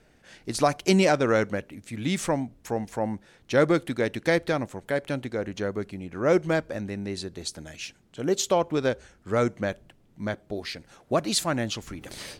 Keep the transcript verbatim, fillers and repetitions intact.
It's like any other road map. If you leave from, from, from Joburg to go to Cape Town, or from Cape Town to go to Joburg, you need a road map, and then there's a destination. So let's start with a road map, map portion. What is financial freedom?